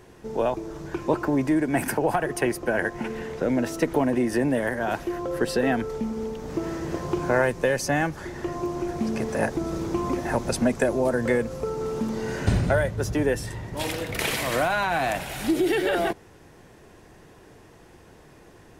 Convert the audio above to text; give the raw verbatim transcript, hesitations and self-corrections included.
Well, what can we do to make the water taste better? So I'm gonna stick one of these in there uh, for Sam. All right there, Sam. Let's get that, help us make that water good. All right, let's do this. All right.